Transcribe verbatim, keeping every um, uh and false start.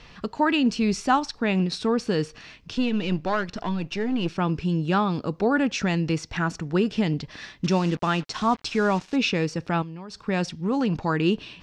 According to South Korean sources, Kim embarked on a journey from Pyongyang aboard a train this past weekend, joined by top-tier officials from North Korea's ruling party